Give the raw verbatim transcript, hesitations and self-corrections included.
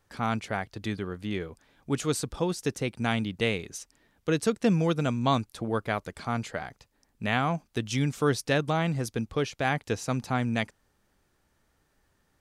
contract to do the review, which was supposed to take ninety days, but it took them more than a month to work out the contract. Now, the June first deadline has been pushed back to sometime next